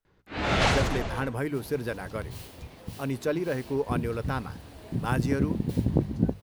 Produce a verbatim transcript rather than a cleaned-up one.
जसले भाँडभैलो सिर्जना गर्यो अनि चलिरहेको अन्योलतामा माझीहरू